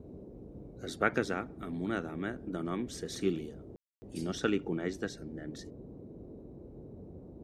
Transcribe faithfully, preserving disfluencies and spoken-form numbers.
Es va casar amb una dama de nom Cecília i no se li coneix descendència.